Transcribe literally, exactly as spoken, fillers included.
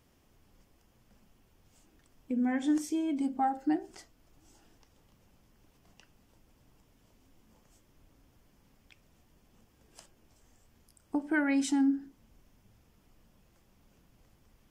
emergency department, operation